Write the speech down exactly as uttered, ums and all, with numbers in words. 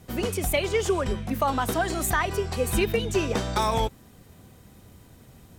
vinte e seis de julho. Informações no site Recife em Dia.